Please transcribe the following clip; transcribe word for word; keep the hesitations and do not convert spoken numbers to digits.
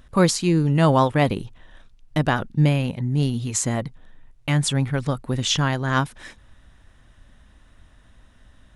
"Course you know already. About May and me," he said, answering her look with a shy laugh.